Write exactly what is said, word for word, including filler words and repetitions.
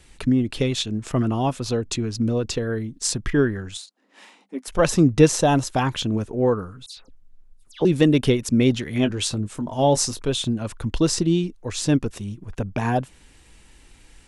communication from an officer to his military superiors, expressing dissatisfaction with orders, fully vindicates Major Anderson from all suspicion of complicity or sympathy with the bad